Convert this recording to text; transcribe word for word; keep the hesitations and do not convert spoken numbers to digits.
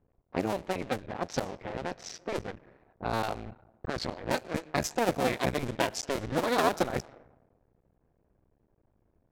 I don't think that that's okay. That's stupid. Um, personally, that, aesthetically, I think that that's stupid. You're like, oh, that's a nice